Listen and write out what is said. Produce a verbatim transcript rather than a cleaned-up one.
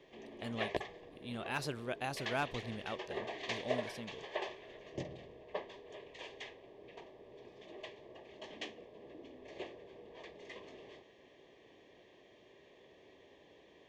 and like, you know, acid ra- acid rap wasn't even out then. It was only the single.